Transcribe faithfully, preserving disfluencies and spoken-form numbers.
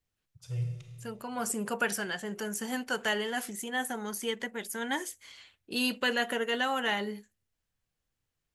Sí. Son como cinco personas, entonces en total en la oficina somos siete personas y pues la carga laboral.